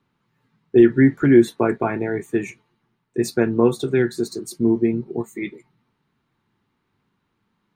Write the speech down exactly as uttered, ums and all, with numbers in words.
They reproduce by binary fission. They spend most of their existence moving or feeding.